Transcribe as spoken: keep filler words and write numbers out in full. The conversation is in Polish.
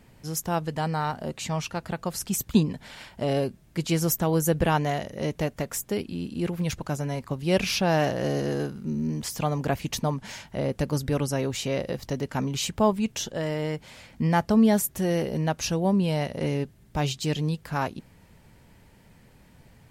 Została wydana książka Krakowski Splin, gdzie zostały zebrane te teksty i, i również pokazane jako wiersze. Stroną graficzną tego zbioru zajął się wtedy Kamil Sipowicz. Natomiast na przełomie października i